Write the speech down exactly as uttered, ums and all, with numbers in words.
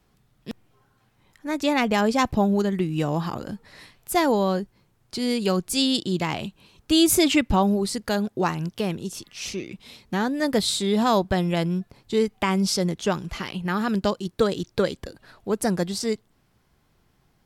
那今天来聊一下澎湖的旅游好了。在我就是有记忆以来，第一次去澎湖是跟玩 game 一起去，然后那个时候本人就是单身的状态，然后他们都一对一对的，我整个就是